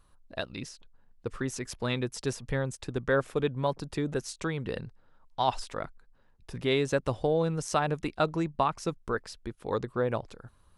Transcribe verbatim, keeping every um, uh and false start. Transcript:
at least. The priest explained its disappearance to the barefooted multitude that streamed in, awestruck, to gaze at the hole in the side of the ugly box of bricks before the great altar.